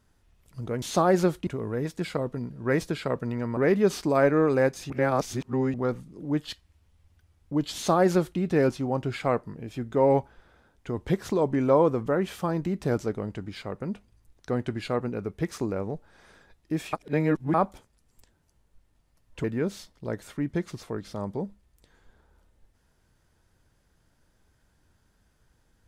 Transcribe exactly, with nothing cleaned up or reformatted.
I'm going size of to erase the sharpen, raise the sharpening amount. Radius slider lets you guess with which which size of details you want to sharpen. If you go to a pixel or below, the very fine details are going to be sharpened. Going to be sharpened at the pixel level. If you bring it up to radius, like three pixels, for example,